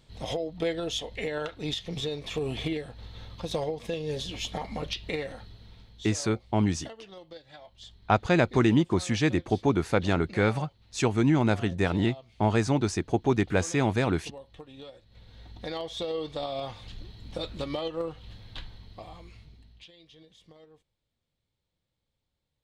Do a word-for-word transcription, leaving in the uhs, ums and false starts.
the hole bigger so air at least comes in through here, because the whole thing is there's not much air. Et ce, en musique. Après la polémique au sujet des propos de Fabien Lecoeuvre, survenue en avril dernier, en raison de ses propos déplacés envers le film.